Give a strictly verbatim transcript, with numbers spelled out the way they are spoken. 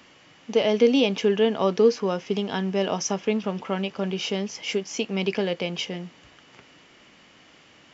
the elderly and children or those who are feeling unwell or suffering from chronic conditions should seek medical attention